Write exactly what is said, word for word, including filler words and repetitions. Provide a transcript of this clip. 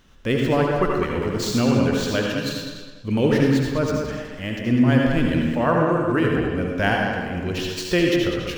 They fly quickly over the snow in their sledges. The motion is pleasant, and in my opinion, far more agreeable than that of an English stagecoach.